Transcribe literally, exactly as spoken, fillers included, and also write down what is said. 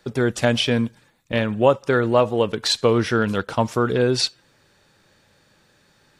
put their attention and what their level of exposure and their comfort is.